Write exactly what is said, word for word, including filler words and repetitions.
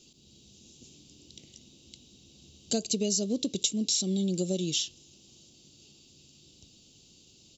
как тебя зовут и почему ты со мной не говоришь?